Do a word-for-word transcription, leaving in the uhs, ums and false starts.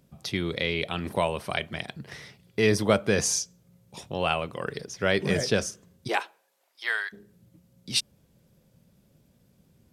to a unqualified man is what this whole allegory is, right? right. It's just, yeah, you're, you